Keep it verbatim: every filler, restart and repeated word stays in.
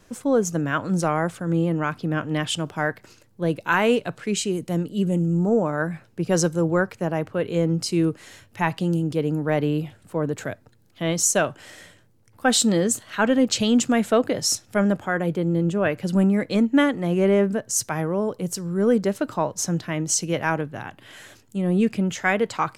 beautiful as the mountains are for me in Rocky Mountain National Park, like I appreciate them even more because of the work that I put into packing and getting ready for the trip. Okay, so question is, how did I change my focus from the part I didn't enjoy? Because when you're in that negative spiral, it's really difficult sometimes to get out of that. You know, you can try to talk